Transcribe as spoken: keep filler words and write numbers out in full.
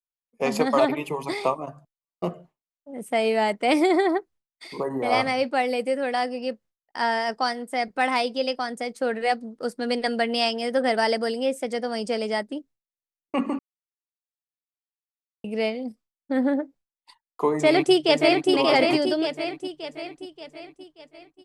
ऐसे पढ़ के छोड़ सकता हूँ मैं। सही बात है। वही चला, यार। मैं भी पढ़ लेती हूँ थोड़ा, क्योंकि कॉन्सेप्ट पढ़ाई के लिए कॉन्सेप्ट छोड़ रहे हैं, अब उसमें भी नंबर नहीं आएंगे तो घर वाले बोलेंगे, इससे अच्छा तो वहीं चले जाती। ग्रेड। कोई चलो नहीं, ठीक है, फिर मैं ठीक है, करती हूँ, तुम